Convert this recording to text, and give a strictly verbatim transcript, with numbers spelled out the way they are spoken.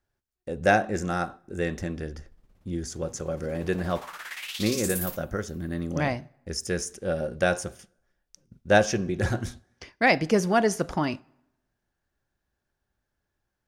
that is not the intended use whatsoever. And it didn't help me. It didn't help that person in any way. Right. It's just, uh, that's a, that shouldn't be done. Right. Because what is the point?